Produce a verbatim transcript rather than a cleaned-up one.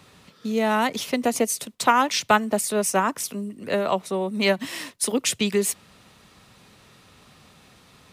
Ja, ich finde das jetzt total spannend, dass du das sagst und, äh, auch so mir zurückspiegelst.